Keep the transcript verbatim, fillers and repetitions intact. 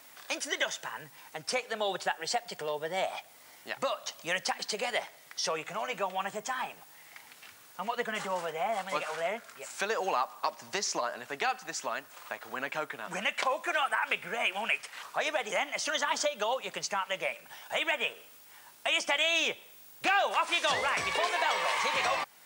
into the dustpan and take them over to that receptacle over there. Yeah. But you're attached together, so you can only go one at a time. And what they're going to do over there, then when well, they get over there... Yeah. Fill it all up, up to this line, and if they get up to this line, they can win a coconut. Win a coconut? That'd be great, won't it? Are you ready, then? As soon as I say go, you can start the game. Are you ready? Are you steady? Go! Off you go! Right, before the bell goes, here you go.